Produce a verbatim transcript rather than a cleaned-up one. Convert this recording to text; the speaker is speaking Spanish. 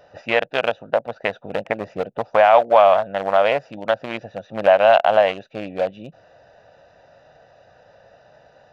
desierto y resulta pues que descubren que el desierto fue agua en alguna vez y una civilización similar a, a la de ellos que vivió allí.